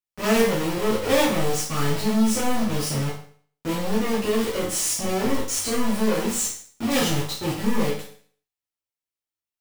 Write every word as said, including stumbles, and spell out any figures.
Nobody will ever respond to his own music. Then when I give its small, still voice, measured to be heard.